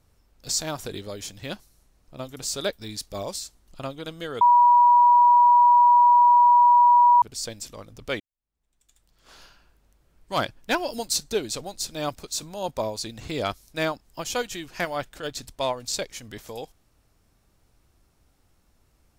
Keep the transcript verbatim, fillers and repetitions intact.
a south elevation here, and I'm going to select these bars and I'm going to mirror with the centre line of the beam. Right, now what I want to do is I want to now put some more bars in here. Now, I showed you how I created the bar in section before.